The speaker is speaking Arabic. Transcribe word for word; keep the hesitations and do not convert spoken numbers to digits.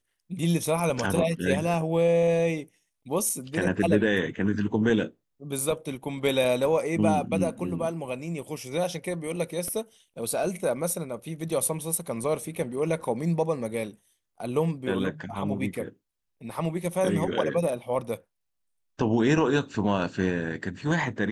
دي اللي بصراحه لما قلت لها قالت لي يا كانت لهوي. بص الدنيا كانت اتقلبت. البداية، كانت القنبلة. بالظبط القنبله، اللي هو ايه م- بقى، بدا م- كله بقى م. المغنيين يخشوا زي، عشان كده بيقول لك يسا. لو سالت مثلا في فيديو عصام صاصا كان ظاهر فيه، كان بيقول لك هو مين بابا المجال، قال لهم قال بيقول لهم لك حمو حمو بيكا. بيكا. ان حمو بيكا فعلا هو ايوه اللي ايوه. بدا الحوار ده. طب وايه رأيك في ما في كان في واحد